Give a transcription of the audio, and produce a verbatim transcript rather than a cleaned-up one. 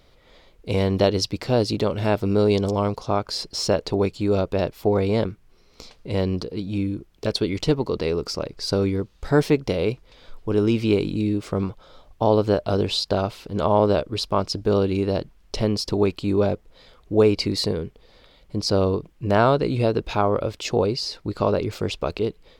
And that is because you don't have a million alarm clocks set to wake you up at four a.m. And you that's what your typical day looks like. So your perfect day would alleviate you from all of that other stuff and all that responsibility that tends to wake you up way too soon. And so now that you have the power of choice, we call that your first bucket,